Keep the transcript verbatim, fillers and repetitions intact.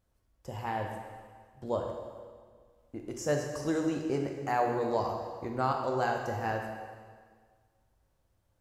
to have blood. It says clearly in our law, you're not allowed to have